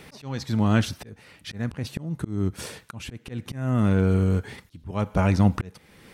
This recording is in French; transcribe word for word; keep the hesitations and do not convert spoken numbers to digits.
Excuse-moi, hein, j'ai l'impression que quand je fais quelqu'un euh, qui pourra par exemple être